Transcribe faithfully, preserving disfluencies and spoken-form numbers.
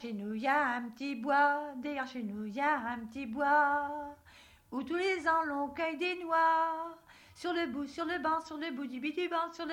Chez nous, il y a un petit bois, derrière chez nous, il y a un petit bois, où tous les ans l'on cueille des noix. Sur le bout, sur le banc, sur le bout du bit du banc, sur le